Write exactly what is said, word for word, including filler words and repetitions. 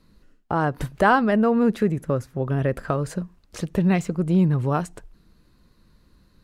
А, да, мен много ме очуди този слоган Red House след тринайсет години на власт.